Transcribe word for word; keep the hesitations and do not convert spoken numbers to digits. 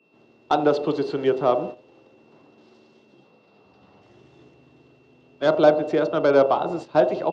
anders positioniert haben. Ja, bleibt jetzt hier erstmal bei der Basis, halte ich auch